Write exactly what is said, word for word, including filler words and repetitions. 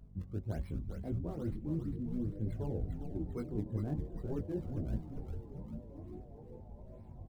protection, as well as easy-to-use controls to quickly connect or disconnect.